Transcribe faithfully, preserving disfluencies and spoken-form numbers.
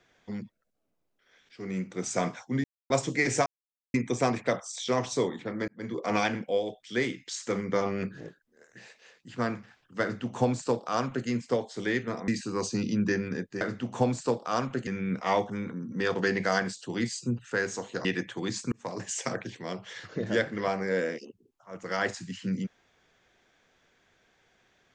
Schon interessant. Und was du gesagt hast, interessant, ich glaube, es ist auch so. Ich meine, wenn, wenn du an einem Ort lebst, dann, dann ich meine, weil du kommst dort an, beginnst dort zu leben, dann siehst du das in, in den, den, du kommst dort an, in den Augen mehr oder weniger eines Touristen, fällt auch ja jede Touristenfalle, sage ich mal. Ja. Irgendwann äh, halt reißt du dich in, in